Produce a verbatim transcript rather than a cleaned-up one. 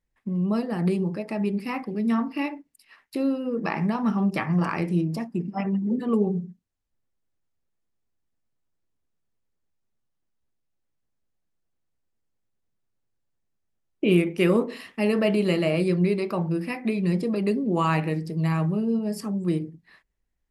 mới là đi một cái cabin khác của cái nhóm khác, chứ bạn đó mà không chặn lại thì chắc chị Toan muốn nó luôn. Thì kiểu hai đứa bay đi lẹ lẹ giùm đi để còn người khác đi nữa, chứ bay đứng hoài rồi chừng nào mới xong việc.